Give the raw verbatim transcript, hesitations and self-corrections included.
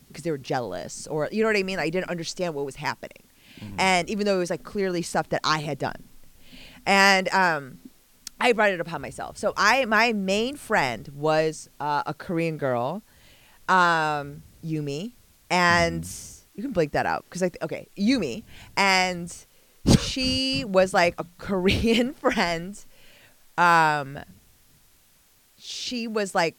because they were jealous, or you know what I mean? I didn't understand what was happening. Mm-hmm. And even though it was like clearly stuff that I had done. And um, I brought it upon myself. So I, my main friend was uh, a Korean girl, um, Yumi. And mm. you can blink that out. Because I, th- okay, Yumi. And she was like a Korean friend. Um, she was like